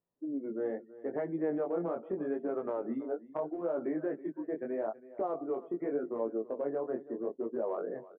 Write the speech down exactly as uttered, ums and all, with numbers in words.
ဒီလိုပဲရခိုင်ပြည်နယ်မြောက်ပိုင်းမှာဖြစ်နေတဲ့ပြဿနာဒီ၁၉၄၈ခုနှစ်ကတည်းကစပြီးတော့ဖြစ်ခဲ့တဲ့ဆိုတော့ကျွန်တော်သမိုင်းကြောင်းနဲ့ရှင်းပြပြောပြပါတယ်